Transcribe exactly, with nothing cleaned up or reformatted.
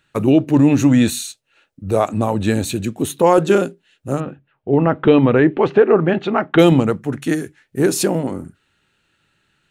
ou por um juiz da, na audiência de custódia, né, ou na Câmara, e posteriormente na Câmara, porque esse é um...